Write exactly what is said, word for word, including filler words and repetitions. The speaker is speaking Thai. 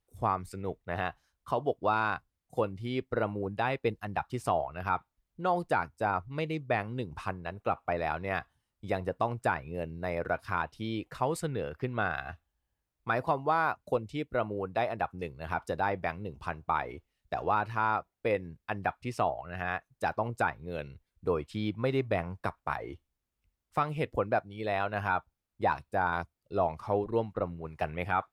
ความสนุกนะฮะเขาบอกว่าคนที่ประมูลได้เป็นอันดับที่สองนะครับนอกจากจะไม่ได้แบงค์ หนึ่งพัน นั้นกลับไปแล้วเนี่ยยังจะต้องจ่ายเงินในราคาที่เขาเสนอขึ้นมาหมายความว่าคนที่ประมูลได้อันดับหนึ่งนะครับจะได้แบงค์ หนึ่งพัน ไปแต่ว่าถ้าเป็นอันดับที่สองนะฮะจะต้องจ่ายเงินโดยที่ไม่ได้แบงค์กลับไปฟังเหตุผลแบบนี้แล้วนะครับอยากจะลองเข้าร่วมประมูลกันไหมครับ